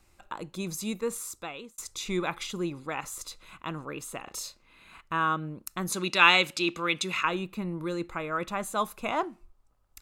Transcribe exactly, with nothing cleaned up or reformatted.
gives you the space to actually rest and reset. Um, and so we dive deeper into how you can really prioritize self-care